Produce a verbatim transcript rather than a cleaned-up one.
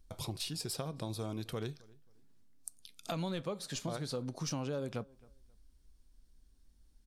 apprenti, c'est ça, dans un étoilé? À mon époque, parce que je pense ouais. que ça a beaucoup changé avec la...